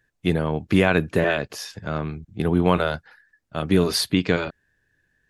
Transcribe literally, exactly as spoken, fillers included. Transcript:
you know, be out of debt. Um, you know, we want to uh, be able to speak a